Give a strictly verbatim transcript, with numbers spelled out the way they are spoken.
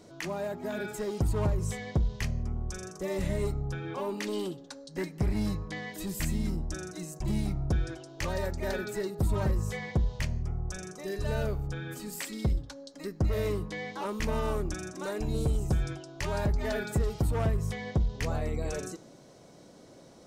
Why I gotta tell you twice? They hate on me, the greed to see is deep. Why I gotta tell you twice? They love to see the day I'm on my knees. Why I gotta tell you twice? Why I gotta tell